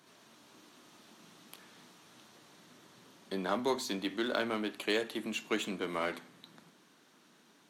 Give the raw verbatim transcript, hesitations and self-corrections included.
In Hamburg sind die Mülleimer mit kreativen Sprüchen bemalt.